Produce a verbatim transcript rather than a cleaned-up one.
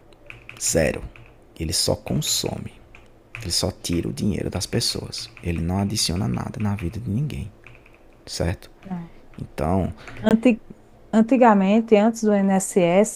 Zero. Ele só consome. Ele só tira o dinheiro das pessoas. Ele não adiciona nada na vida de ninguém. Certo? É. Então... Antig- Antigamente, antes do I N S S,